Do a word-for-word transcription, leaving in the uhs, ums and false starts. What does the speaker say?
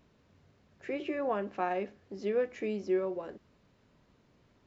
three three one five zero three zero one